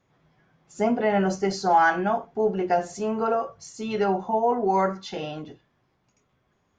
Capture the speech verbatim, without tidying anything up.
Sempre nello stesso anno pubblica il singolo "See the Whole World Change".